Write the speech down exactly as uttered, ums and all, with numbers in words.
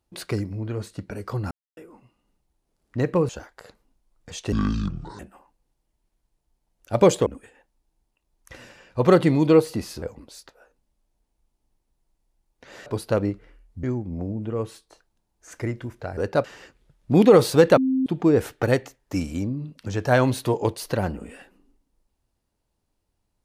ľudskej múdrosti prekonávajú. Nepovšak ešte meno. Apoštoluje. Oproti múdrosti svedomstve postaví múdrosť skrytú v tajomstve. Múdrosť sveta vstupuje vpred tým, že tajomstvo odstraňuje.